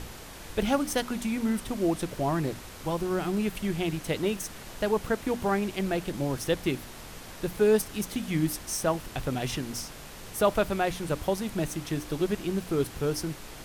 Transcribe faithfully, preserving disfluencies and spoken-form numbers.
But how exactly do you move towards acquiring it? Well, there are only a few handy techniques that will prep your brain and make it more receptive. The first is to use self-affirmations. Self-affirmations are positive messages delivered in the first person